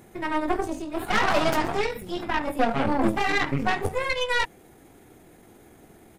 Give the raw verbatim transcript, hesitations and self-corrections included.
名前のどこ出身ですかっていうのを一人ずつ聞いてたんですよ。そしたら、まあ、普通に